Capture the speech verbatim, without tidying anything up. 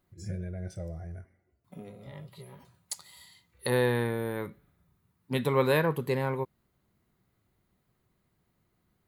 generan esa vaina. Eh, Milton Valera, ¿tú tienes algo?